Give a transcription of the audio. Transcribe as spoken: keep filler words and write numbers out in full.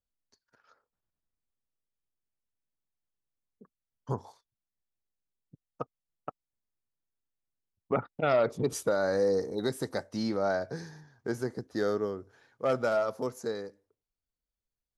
Ma ah, questa è, questa è cattiva, eh. Questa è cattiva proprio. Guarda, forse.